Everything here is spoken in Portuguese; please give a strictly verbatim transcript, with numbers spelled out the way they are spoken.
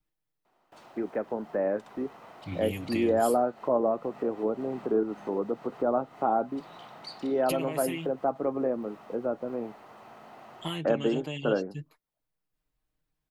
E o que acontece Meu é que Deus. ela coloca o terror na empresa toda porque ela sabe que ela que não, não vai, vai enfrentar problemas. Exatamente. Ah, então é bem estranho. Ter...